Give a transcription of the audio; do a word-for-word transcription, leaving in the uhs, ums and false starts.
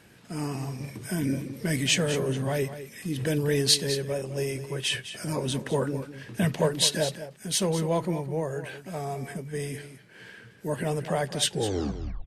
um, and making sure it was right. He's been reinstated by the league, which I thought was important, an important step. And so we welcome him aboard. Um, he'll be working on the practice squad.